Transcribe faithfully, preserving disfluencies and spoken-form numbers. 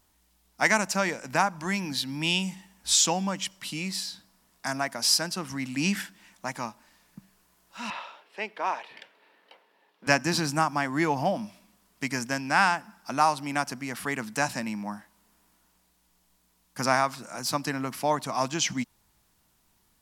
I got to tell you, that brings me so much peace and like a sense of relief, like a, oh, thank God that this is not my real home, because then that allows me not to be afraid of death anymore. Because I have something to look forward to. I'll just read.